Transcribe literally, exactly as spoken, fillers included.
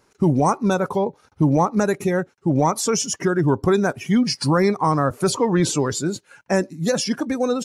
who want medical, who want Medicare, who want Social Security, who are putting that huge drain on our fiscal resources. And yes, you could be one of those